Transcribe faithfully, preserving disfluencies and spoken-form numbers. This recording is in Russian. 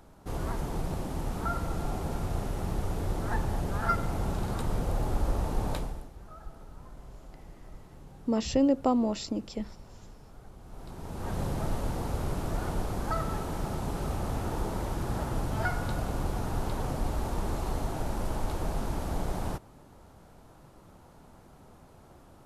Машины помощники.